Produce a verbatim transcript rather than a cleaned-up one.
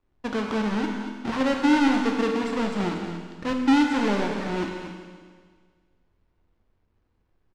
गावगारनि भारतनि मध्य प्रदेश राज्योनि कटनी जिल्लायाव थानाय